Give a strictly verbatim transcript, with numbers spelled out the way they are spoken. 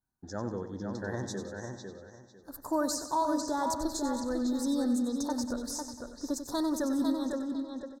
Jungle eating tarantula. Of course, all his dad's pictures were in museums and in textbooks, because Ken was a leading anthropologist.